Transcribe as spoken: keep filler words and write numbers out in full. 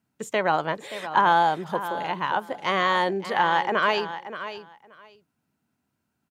to stay relevant. Stay relevant. Um, hopefully, um, I have, and uh, and, uh, and I. Uh, and I